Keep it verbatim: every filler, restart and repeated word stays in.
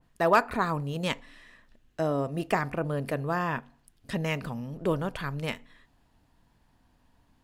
แต่ว่าคราวนี้เนี่ยมีการประเมินกันว่าคะแนนของโดนัลด์ทรัมป์เนี่ย